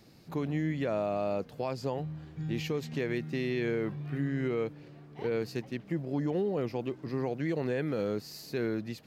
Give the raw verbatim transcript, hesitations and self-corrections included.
Connu il y a trois ans, des choses qui avaient été euh, plus... Euh, euh, c'était plus brouillon. Aujourd'hui, on aime euh, ce dispositif.